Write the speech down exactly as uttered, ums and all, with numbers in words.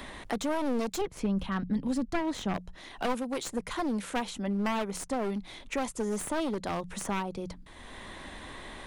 Adjoining the gypsy encampment was a doll shop, over which the cunning freshman Myra Stone, dressed as a sailor doll, presided.